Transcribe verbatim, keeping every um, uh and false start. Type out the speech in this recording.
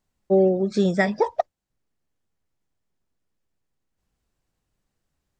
Ồ, gì dài nhất?